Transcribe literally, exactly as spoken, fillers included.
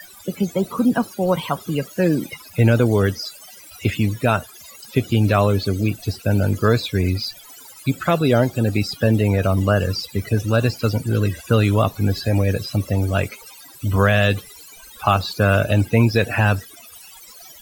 because they couldn't afford healthier food. In other words, if you've got fifteen dollars a week to spend on groceries, you probably aren't going to be spending it on lettuce because lettuce doesn't really fill you up in the same way that something like bread, pasta, and things that have